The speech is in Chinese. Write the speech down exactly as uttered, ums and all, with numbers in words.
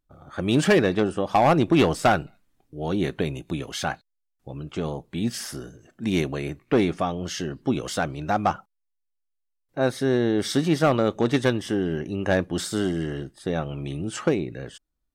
呃、很明确的就是说，好啊，你不友善，我也对你不友善，我们就彼此列为对方是不友善名单吧。但是实际上呢，国际政治应该不是这样明确的，